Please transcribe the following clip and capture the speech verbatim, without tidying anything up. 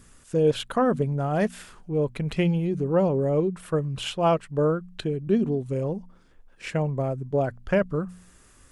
This carving knife will continue the railroad from Slouchburg to Doodleville, shown by the black pepper.